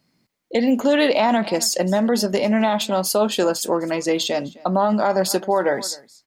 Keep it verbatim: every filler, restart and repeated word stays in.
It included anarchists and members of the International Socialist Organization, among other supporters.